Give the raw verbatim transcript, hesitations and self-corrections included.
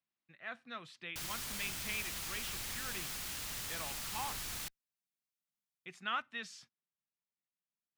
An ethno-state wants to maintain its racial purity at all costs. It's not this